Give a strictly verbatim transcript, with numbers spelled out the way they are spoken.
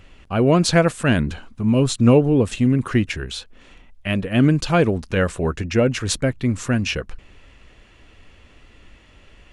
I once had a friend, the most noble of human creatures, and am entitled, therefore, to judge respecting friendship.